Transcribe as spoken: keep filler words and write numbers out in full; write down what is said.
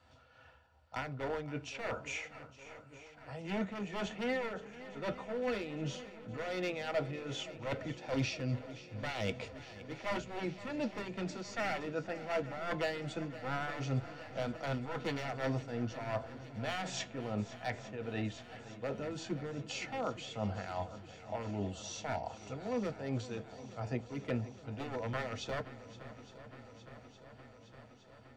I'm going to church. And you can just hear the coins draining out of his reputation bank. Because we tend to think in society that things like ball games and bars and, and, and working out and other things are masculine activities, but those who go to church somehow are a little soft. And one of the things that I think we can do among ourselves